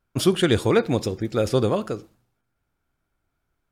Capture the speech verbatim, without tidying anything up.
סוג של יכולת מוצרתית לעשות דבר כזה.